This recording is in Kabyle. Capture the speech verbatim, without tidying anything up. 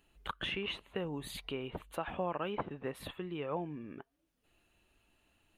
Taqcict tahuskayt d taḥuṛayt, d asfel iɛum.